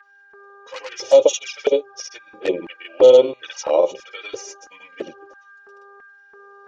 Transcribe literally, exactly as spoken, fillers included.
Kreuzfahrtschiffe sind den Bewohnern des Hafenviertels zum Bild.